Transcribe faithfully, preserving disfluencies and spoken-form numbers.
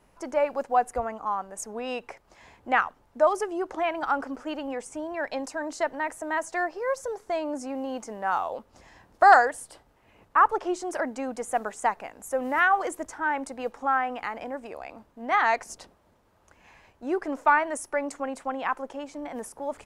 To date with what's going on this week. Now, those of you planning on completing your senior internship next semester, here are some things you need to know. First, applications are due December second, so now is the time to be applying and interviewing. Next, you can find the Spring twenty twenty application in the School of